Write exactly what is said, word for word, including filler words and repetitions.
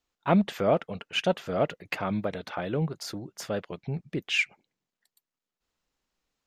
Amtwörth und Stadtwörth kamen bei der Teilung zu Zweibrücken-Bitsch.